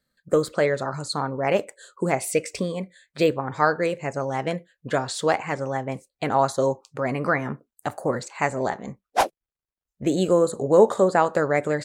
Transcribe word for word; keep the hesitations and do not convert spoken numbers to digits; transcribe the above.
Those players are Hassan Reddick, who has sixteen, Javon Hargrave has eleven, Josh Sweat has eleven, and also Brandon Graham, of course, has eleven. The Eagles will close out their regular